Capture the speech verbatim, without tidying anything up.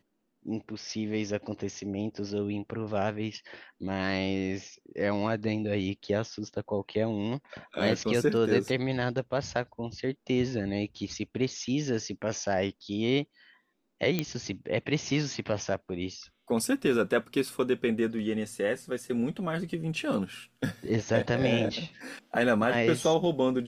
impossíveis acontecimentos ou improváveis, mas é um adendo aí que assusta qualquer um, É, mas com que eu tô certeza. determinado a passar com certeza, né? Que se precisa se passar e que é isso, se, é preciso se passar por isso. Com certeza, até porque se for depender do I N S S, vai ser muito mais do que vinte anos. Exatamente. Ainda mais o pessoal Mas roubando